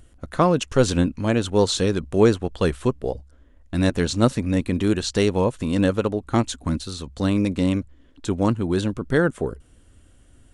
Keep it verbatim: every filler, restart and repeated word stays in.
A college president might as well say that boys will play football, and that there's nothing they can do to stave off the inevitable consequences of playing the game to one who isn't prepared for it.